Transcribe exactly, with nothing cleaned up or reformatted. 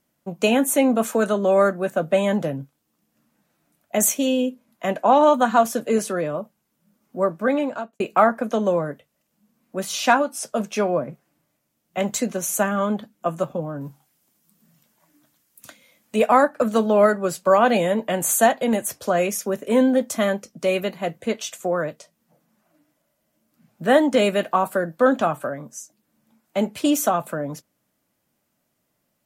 dancing before the Lord with abandon, as he and all the house of Israel were bringing up the ark of the Lord with shouts of joy and to the sound of the horn. The ark of the Lord was brought in and set in its place within the tent David had pitched for it. Then David offered burnt offerings and peace offerings